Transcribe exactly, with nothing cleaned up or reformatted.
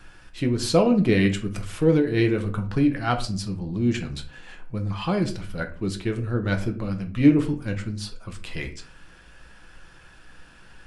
He was so engaged with the further aid of a complete absence of illusions, when the highest effect was given her method by the beautiful entrance of Kate.